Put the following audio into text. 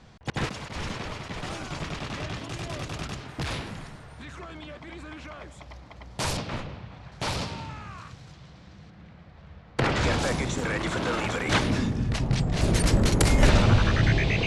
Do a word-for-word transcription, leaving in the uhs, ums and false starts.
Прикрой меня, перезаряжаюсь! Care package ready for delivery.